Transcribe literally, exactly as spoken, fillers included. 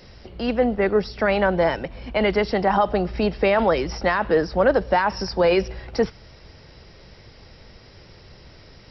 Even bigger strain on them. In addition to helping feed families, SNAP is one of the fastest ways to